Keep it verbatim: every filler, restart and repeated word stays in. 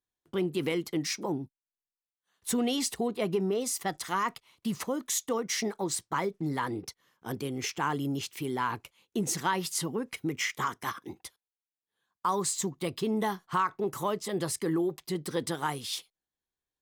bringt die Welt in Schwung. Zunächst holt er gemäß Vertrag die Volksdeutschen aus Baltenland, an denen Stalin nicht viel lag, ins Reich zurück mit starker Hand. Auszug der Kinder, Hakenkreuz in das gelobte Dritte Reich.